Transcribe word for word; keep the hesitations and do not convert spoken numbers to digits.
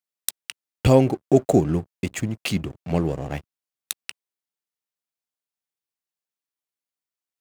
Tong okolo e chuny kido moluorore.